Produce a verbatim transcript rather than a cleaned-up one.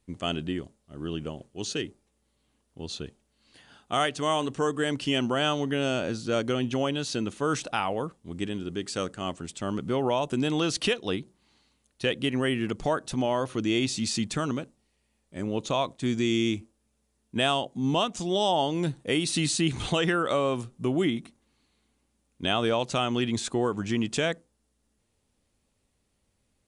can find a deal. I really don't. We'll see. We'll see. All right, tomorrow on the program, Ken Brown we're gonna is uh, going to join us in the first hour. We'll get into the Big South Conference tournament. Bill Roth, and then Liz Kitley, Tech getting ready to depart tomorrow for the A C C tournament. And we'll talk to the now month-long A C C Player of the Week, now the all-time leading scorer at Virginia Tech,